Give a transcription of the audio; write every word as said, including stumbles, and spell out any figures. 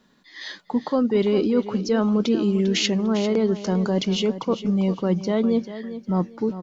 kuko mbere yo kujya muri iri rushanwa yari yadutangarije ko intego ajyanye Maputo